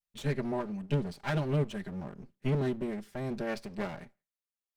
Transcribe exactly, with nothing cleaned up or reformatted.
Jacob Martin would do this. I don't know Jacob Martin. He may be a fantastic guy.